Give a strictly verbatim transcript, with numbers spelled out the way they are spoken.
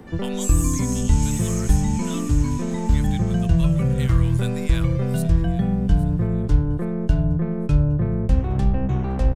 Among the people of Middle-earth, none were more gifted with the bow and arrow than the elves.